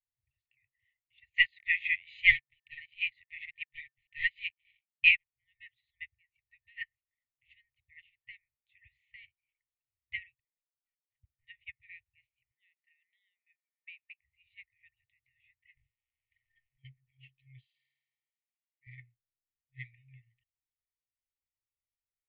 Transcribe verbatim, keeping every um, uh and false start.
Je sais ce que je j'ai à partager, ce que je n'ai pas à partager. Et pour moi-même, ce sont mes principes de base. Je ne dis pas je t'aime, tu le sais. Dès le ne viens pas après six mois, deux ans, m'exiger que je dois te dire je t'aime. Oui, je te laisse. Oui, oui, oui.